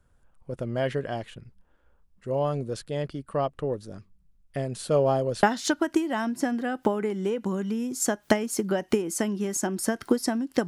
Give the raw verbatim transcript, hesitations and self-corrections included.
with a measured action, drawing the scanty crop towards them. And so I was... राष्ट्रपति रामचन्द्र पौडेलले भोलि सत्ताइस गते संघीय संसदको संयुक्त